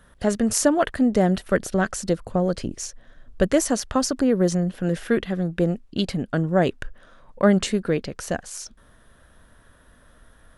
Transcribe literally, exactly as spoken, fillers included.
It has been somewhat condemned for its laxative qualities, but this has possibly arisen from the fruit having been eaten unripe, or in too great excess.